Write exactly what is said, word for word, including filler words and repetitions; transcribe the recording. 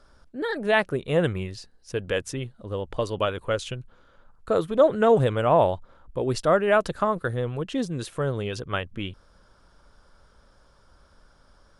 "Not exactly enemies," said Betsy, a little puzzled by the question, "'cause we don't know him at all, but we started out to conquer him, which isn't as friendly as it might be."